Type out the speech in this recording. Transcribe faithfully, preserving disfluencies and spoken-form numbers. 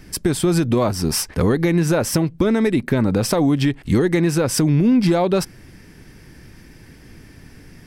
as pessoas idosas, da Organização Pan-Americana da Saúde e Organização Mundial da Saúde.